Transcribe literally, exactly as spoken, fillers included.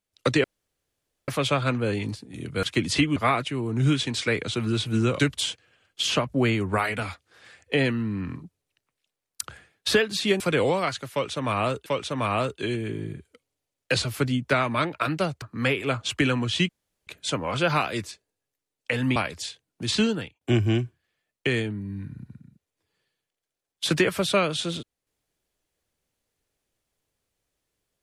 Og derfor så har han været i, en, i været forskellige tv, radio, nyhedsindslag osv. osv. døbt Subway Rider. Øhm, selv siger han, for det overrasker folk så meget, folk så meget, øh, altså fordi der er mange andre, der maler, spiller musik, som også har et almindeligt ved siden af. Mm-hmm. Øhm, så derfor så, så